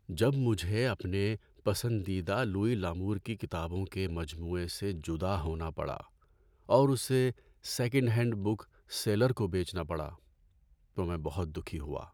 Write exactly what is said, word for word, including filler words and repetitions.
جب مجھے اپنے پسندیدہ لوئی لامور کی کتابوں کے مجموعے سے جدا ہونا پڑا اور اسے سیکنڈ ہینڈ بک سیلر کو بیچنا پڑا تو میں بہت دکھی ہوا۔